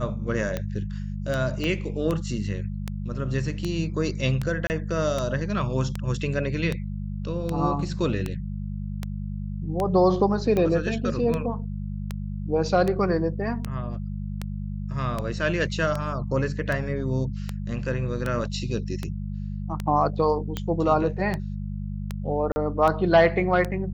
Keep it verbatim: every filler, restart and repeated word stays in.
अब बढ़िया है फिर। अ, एक और चीज है, मतलब जैसे कि कोई एंकर टाइप का रहेगा ना होस्ट होस्टिंग करने के लिए, तो वो हाँ, किसको ले ले? वो दोस्तों में से ले थोड़ा लेते हैं सजेस्ट करो किसी एक कौन। को। वैशाली को ले लेते हैं। हाँ हाँ, वैशाली अच्छा, हाँ कॉलेज के टाइम में भी वो एंकरिंग वगैरह अच्छी करती थी। हाँ तो उसको बुला ठीक है। लेते हैं। और बाकी लाइटिंग वाइटिंग